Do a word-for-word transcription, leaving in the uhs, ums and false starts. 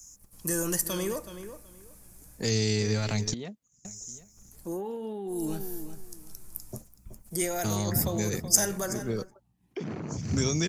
¿De dónde es tu amigo? Eh, de Barranquilla. Uh. Llévalo, no, por favor, de, sálvalo. De, ¿De dónde?